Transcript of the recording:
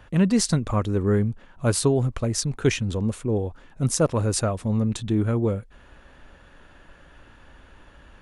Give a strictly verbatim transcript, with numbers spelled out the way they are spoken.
In a distant part of the room, I saw her place some cushions on the floor and settle herself on them to do her work.